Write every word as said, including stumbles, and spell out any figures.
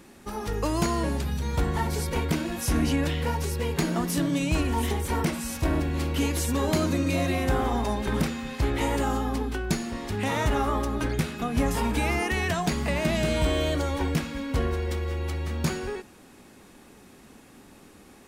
Ooh, just be good to you, just be good oh, to me. Keep smooth and get it on, head on, head on. Oh yes, and get it on, head on.